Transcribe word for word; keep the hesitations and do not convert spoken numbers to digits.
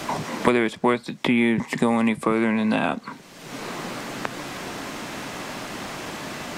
whether it's worth it to you to go any further than that.